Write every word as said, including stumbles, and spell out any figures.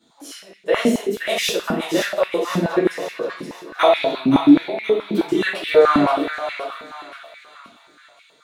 десять більше там йде на випадку. А тоді як я